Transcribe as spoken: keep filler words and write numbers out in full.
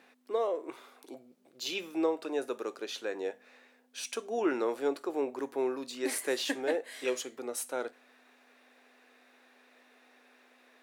no, dziwną to nie jest dobre określenie. Szczególną, wyjątkową grupą ludzi jesteśmy. Ja już jakby na start